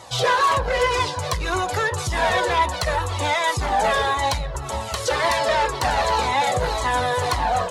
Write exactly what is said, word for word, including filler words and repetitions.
Show me you could turn back the hands of time. Turn back the hands of time.